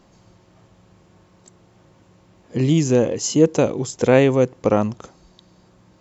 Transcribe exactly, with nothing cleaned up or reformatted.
лиза сета устраивает пранк